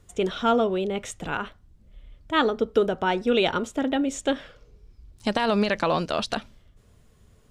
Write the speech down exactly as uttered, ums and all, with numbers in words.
Halloween Extraa. Täällä on tuttuun tapaan Julia Amsterdamista. Ja täällä on Mirka Lontoosta.